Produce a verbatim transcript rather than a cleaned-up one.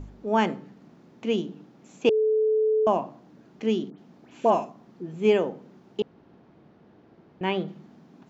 one, three, six, four, three, four, zero, eight, nine.